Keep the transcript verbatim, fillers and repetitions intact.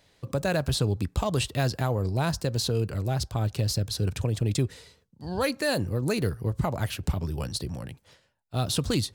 But that episode will be published as our last episode, our last podcast episode of twenty twenty-two, right then or later, or probably actually probably Wednesday morning. Uh, so please